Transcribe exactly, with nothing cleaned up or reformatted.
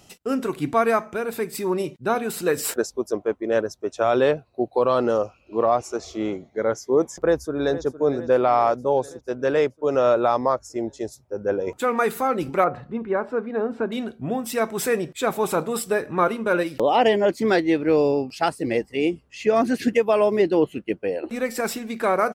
Întruchiparea perfecțiunii. Darius Leț. Crescuți în pepinere speciale, cu coroană groasă și grăsuți, prețurile începând de la două sute de lei până la maxim cinci sute de lei. Cel mai falnic brad din piață vine însă din Munții Apuseni și a fost adus de Marin Belei. Are înălțimea de vreo șase metri și eu am zis undeva la o mie două sute pe el. Direcția Silvica Arad